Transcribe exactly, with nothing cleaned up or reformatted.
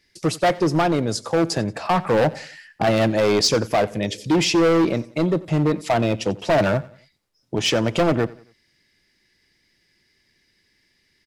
Perspectives. My name is Colton Cockrell. I am a certified financial fiduciary and independent financial planner with Sharon McKinley Group.